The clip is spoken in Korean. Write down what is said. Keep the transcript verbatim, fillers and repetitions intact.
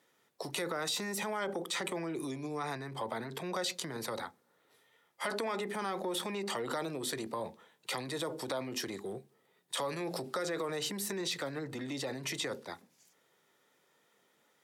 국회가 신생활복 착용을 의무화하는 법안을 통과시키면서다. 활동하기 편하고 손이 덜 가는 옷을 입어 경제적 부담을 줄이고 전후 국가 재건에 힘쓰는 시간을 늘리자는 취지였다.